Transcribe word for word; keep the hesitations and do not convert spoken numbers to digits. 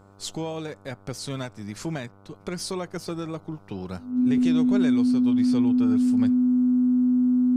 Scuole e appassionati di fumetto presso la Casa della Cultura. Le chiedo qual è lo stato di salute del fumetto.